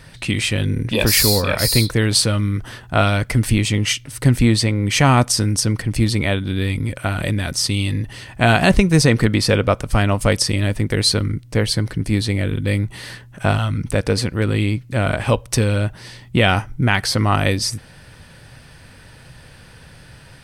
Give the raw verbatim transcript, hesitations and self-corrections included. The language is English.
execution yes, for sure. Yes. I think there's some uh, confusing, sh- confusing shots and some confusing editing uh, in that scene. Uh, I think the same could be said about the final fight scene. I think there's some there's some confusing editing um, that doesn't really uh, help to, yeah, maximize